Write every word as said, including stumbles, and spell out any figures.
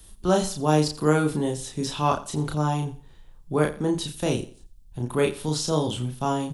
Bless wise groveners whose hearts incline workmen to faith, and grateful souls refine.